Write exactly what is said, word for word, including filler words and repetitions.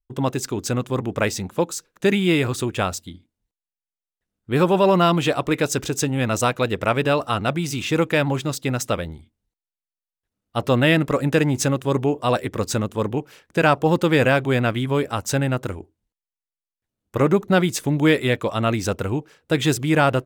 automatickou cenotvorbu Pricing Fox, který je jeho součástí. Vyhovovalo nám, že aplikace přeceňuje na základě pravidel a nabízí široké možnosti nastavení. A to nejen pro interní cenotvorbu, ale i pro cenotvorbu, která pohotově reaguje na vývoj a ceny na trhu. Produkt navíc funguje i jako analýza trhu, takže sbírá data